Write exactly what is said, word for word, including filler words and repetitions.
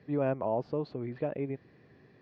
W M also, so he's got eighty.